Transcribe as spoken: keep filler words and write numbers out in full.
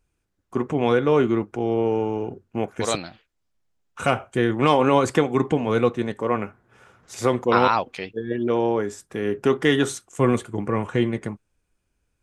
Grupo Modelo y Grupo Moctezuma. Corona. Ajá, que no, no, es que Grupo Modelo tiene Corona. O sea, son Corona, Ah, ok. Modelo, este, creo que ellos fueron los que compraron Heineken.